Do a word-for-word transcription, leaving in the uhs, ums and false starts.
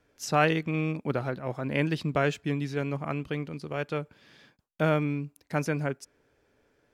zeigen oder halt auch an ähnlichen Beispielen, die sie dann noch anbringt und so weiter, ähm, kannst du dann halt